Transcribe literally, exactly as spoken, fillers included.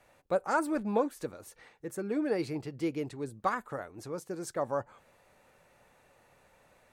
But as with most of us, it's illuminating to dig into his background so as to discover